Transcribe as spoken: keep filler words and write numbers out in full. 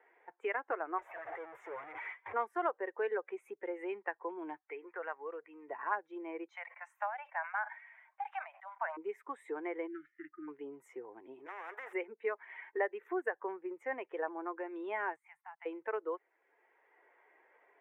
ha attirato la nostra attenzione, non solo per quello che si presenta come un attento lavoro di indagine e ricerca storica, ma perché mette un po' in discussione le nostre convinzioni, no? Ad esempio, la diffusa convinzione che la monogamia sia stata introdotta